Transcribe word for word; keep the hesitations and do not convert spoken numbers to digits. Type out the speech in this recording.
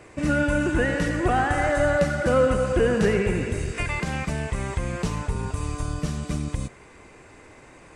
Moving right up close to me.